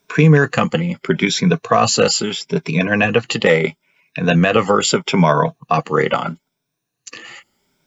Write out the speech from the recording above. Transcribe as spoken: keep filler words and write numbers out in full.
premier company producing the processors that the Internet of today and the metaverse of tomorrow operate on.